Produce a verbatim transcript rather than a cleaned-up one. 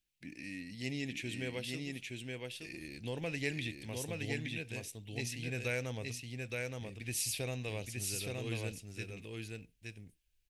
Bir, e, yeni yeni çözmeye başladım. Yeni yeni çözmeye başladım. E, normalde gelmeyecektim e, aslında. Normalde gelmeyecektim de. Aslında. Doğum Neyse yine de, dayanamadım. Neyse yine dayanamadım. E, bir de siz falan da varsınız. Bir de siz falan da varsınız herhalde. O yüzden dedim